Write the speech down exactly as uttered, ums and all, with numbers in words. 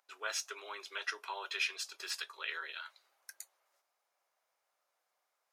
West Des Moines Metropolitan Statistical Area.